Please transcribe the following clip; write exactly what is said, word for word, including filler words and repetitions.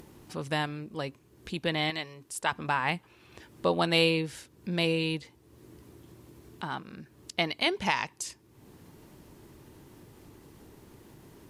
of them like peeping in and stopping by. But when they've made um, an impact,